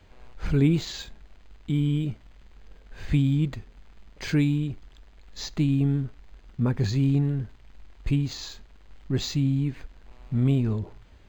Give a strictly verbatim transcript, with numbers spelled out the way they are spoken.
fleece, e, feed, tree, steam, magazine, piece, receive, meal.